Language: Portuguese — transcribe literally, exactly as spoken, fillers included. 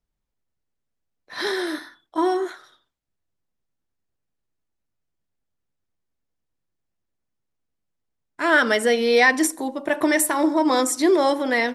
Ó, ah, mas aí é a desculpa para começar um romance de novo, né?